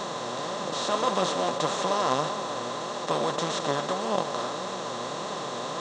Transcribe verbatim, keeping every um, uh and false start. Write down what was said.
Some of us want to fly, but we're too scared to walk.